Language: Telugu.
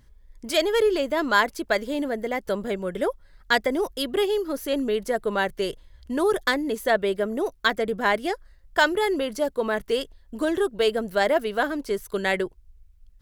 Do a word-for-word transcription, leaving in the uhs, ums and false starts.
జనవరి లేదా మార్చి పదిహేను వందల తొంభై మూడులో, అతను ఇబ్రహీం హుస్సేన్ మీర్జా కుమార్తె నూర్ అన్ నిసా బేగంను అతడి భార్య కమ్రాన్ మీర్జా కుమార్తె గుల్రుఖ్ బేగం ద్వారా వివాహం చేసుకున్నాడు.